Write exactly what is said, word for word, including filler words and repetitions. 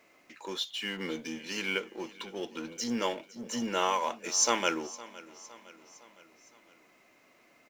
Les costumes des villes autour de Dinan, Dinard et Saint-Malo.